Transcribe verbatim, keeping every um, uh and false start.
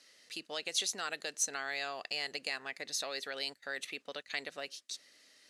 people. Like, it's just not a good scenario. And again, like, I just always really encourage people to kind of like